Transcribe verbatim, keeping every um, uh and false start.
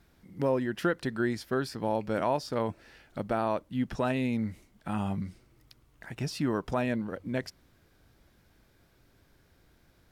well, your trip to Greece, first of all, but also about you playing, um, I guess you were playing next